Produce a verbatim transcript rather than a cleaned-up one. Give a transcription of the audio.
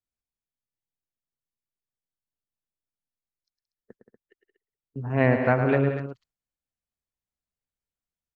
হ্যাঁ, তাহলে